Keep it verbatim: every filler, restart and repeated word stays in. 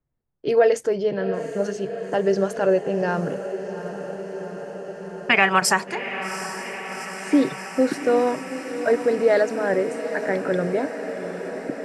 Igual estoy llena, no, no sé si tal vez más tarde tenga hambre. ¿Pero almorzaste? Sí, justo hoy fue el Día de las Madres acá en Colombia